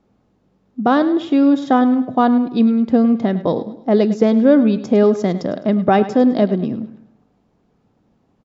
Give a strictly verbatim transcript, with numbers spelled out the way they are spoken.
Ban Siew San Kuan Im Tng Temple Alexandra Retail Centre and Brighton Avenue